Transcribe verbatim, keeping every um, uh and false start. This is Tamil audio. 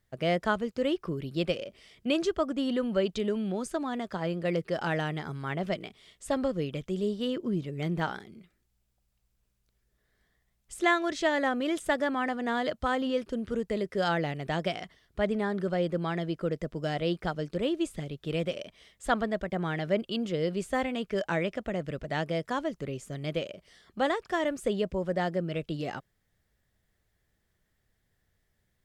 காவல்துறை கூறியது. நெஞ்சு பகுதியிலும் வயிற்றிலும் மோசமான காயங்களுக்கு ஆளான அம்மாணவன் சம்பவ இடத்திலேயே உயிரிழந்தான். ஸ்லாங்கூர் ஷாலாமில் சக மாணவனால் பாலியல் துன்புறுத்தலுக்கு ஆளானதாக பதினான்கு வயது மாணவி கொடுத்த புகாரை காவல்துறை விசாரிக்கிறது. சம்பந்தப்பட்ட மாணவன் இன்று விசாரணைக்கு அழைக்கப்படவிருப்பதாக காவல்துறை சொன்னது. பலாத்காரம் செய்யப்போவதாக மிரட்டிய